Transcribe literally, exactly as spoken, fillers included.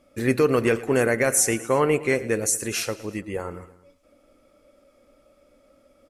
Il ritorno di alcune ragazze iconiche della striscia quotidiana.